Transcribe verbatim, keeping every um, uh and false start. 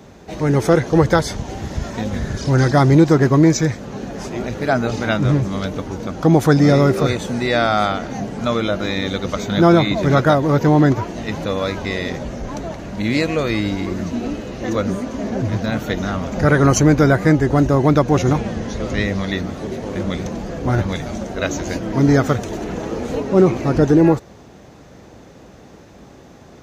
Bueno, Fer, ¿cómo estás? Bien. Bueno, acá, minuto que comience. Sí, esperando, esperando uh-huh. un momento justo. ¿Cómo fue el día de hoy, Fer? Hoy es un día, no hablar de lo que pasó en el No, no, pero acá, en este momento. Esto hay que vivirlo y, y bueno, tener fe, nada más. Qué reconocimiento de la gente, cuánto, cuánto apoyo, ¿no? Sí, es muy lindo, es muy lindo. Bueno. Es muy lindo. Gracias. Eh. Buen día, Fer. Bueno, acá tenemos